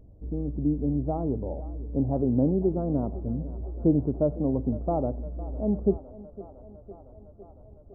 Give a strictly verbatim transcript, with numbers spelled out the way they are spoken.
seems to be invaluable in having many design options, creating professional-looking products, and